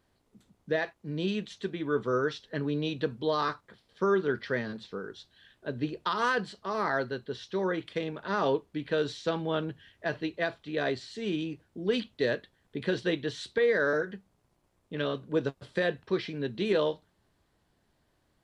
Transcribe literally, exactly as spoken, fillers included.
that needs to be reversed, and we need to block further transfers. Uh, the odds are that the story came out because someone at the F D I C leaked it because they despaired, you know, with the Fed pushing the deal.